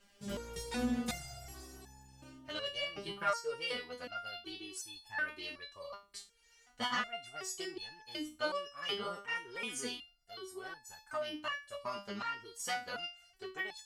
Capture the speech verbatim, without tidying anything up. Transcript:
Hello again, Hugh Crosco here with another B B C Caribbean report. The average West Indian is bone idle and lazy. Those words are coming back to haunt the man who said them, the British